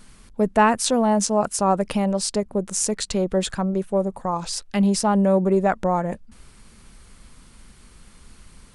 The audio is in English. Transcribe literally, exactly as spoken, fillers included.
With that Sir Launcelot saw the candlestick with the six tapers come before the cross, and he saw nobody that brought it.